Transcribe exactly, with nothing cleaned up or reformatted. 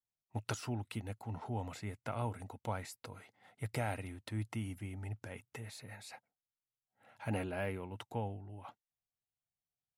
mutta sulki ne, kun huomasi, että aurinko paistoi ja kääriytyi tiiviimmin peitteeseensä. Hänellä ei ollut koulua.